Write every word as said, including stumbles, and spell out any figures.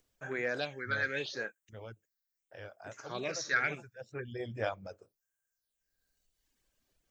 ويا لهوي بقى يا باشا. نودي. ايوه، خلاص يا عم. اخر الليل دي عامه.